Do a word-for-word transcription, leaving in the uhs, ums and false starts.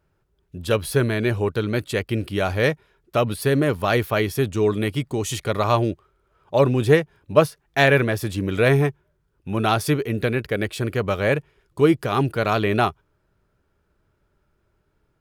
جب سے میں نے ہوٹل میں چیک ان کیا ہے تب سے میں وائی فائی سے جوڑنے کی کوشش کر رہا ہوں، اور مجھے بس ایرر میسیج ہی مل رہے ہیں۔ مناسب انٹرنیٹ کنکشن کے بغیر کوئی کام کرا لینا